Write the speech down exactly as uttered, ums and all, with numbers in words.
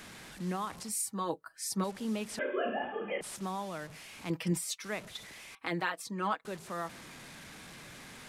not to smoke. Smoking makes our blood vessels get smaller and constrict, and that's not good for our